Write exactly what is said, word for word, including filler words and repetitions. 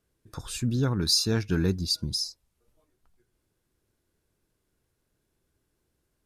pour subir le siège de Ladysmith.